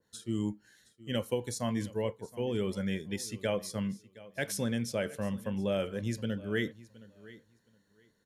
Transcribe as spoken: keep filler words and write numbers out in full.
who, you know, focus on these broad portfolios, and they, they seek out some excellent insight from, from Lev. And he's been a great,